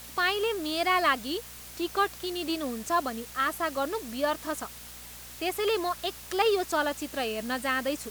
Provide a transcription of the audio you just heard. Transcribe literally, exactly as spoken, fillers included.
तपाईँले मेरा लागि टिकट किनिदिनुहुन्छ भनी आशा गर्नु व्यर्थ छ, त्यसैले म एक्लै यो चलचित्र हेर्न जाँदैछु।